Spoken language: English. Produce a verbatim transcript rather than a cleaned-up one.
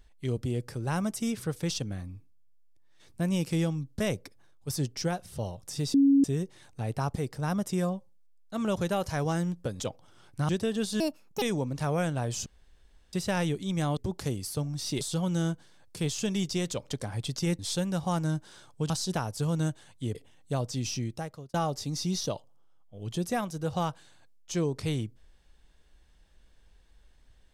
It will be a calamity for fishermen. 那你也可以用 big 或是 dreadful 这些形容词来搭配 calamity 哦。那么回到台湾本种，那我觉得就是对于我们台湾人来说，接下来有疫苗不可以松懈的时候呢，可以顺利接种就赶快去接种。生的话呢，我觉得施打之后呢，也要继续戴口罩、勤洗手。我觉得这样子的话，就可以